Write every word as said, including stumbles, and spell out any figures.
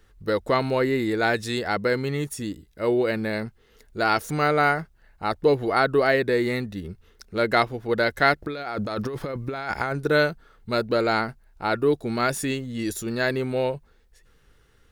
Bekua mɔ yeye la dzi abe miniti ewo ene. Le afi ma la, akpɔ ʋu aɖo ayi ɖe yen ɖi. Le gaƒoƒo ɖeka kple agbadroƒe bla andre megbe la, aɖo Kumasi yi Sunyani mɔ